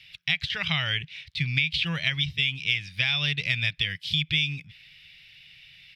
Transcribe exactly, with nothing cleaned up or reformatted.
extra hard to make sure everything is valid and that they're keeping